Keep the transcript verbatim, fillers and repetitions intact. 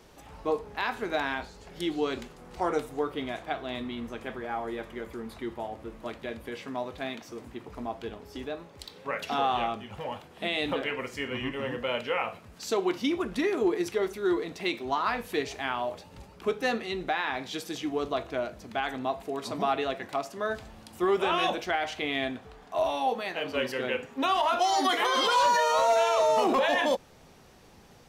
But after that, he would, part of working at Petland means like every hour you have to go through and scoop all the like dead fish from all the tanks so that when people come up, they don't see them. Right, sure, um, yeah, you don't want, and, you don't want people to see that you're doing a bad job. So what he would do is go through and take live fish out, put them in bags just as you would like to, to bag them up for somebody like a customer, throw them oh. in the trash can. Oh man, that was good. good. No, I'm oh my god! No! No! No!